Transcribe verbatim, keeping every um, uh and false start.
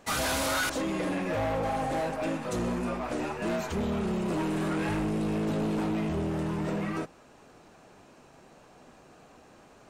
all I have to do is dream.